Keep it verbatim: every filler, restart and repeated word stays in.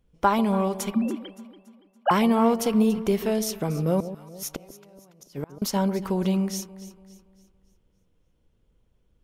Binaural technique. Binaural technique differs from most surround sound recordings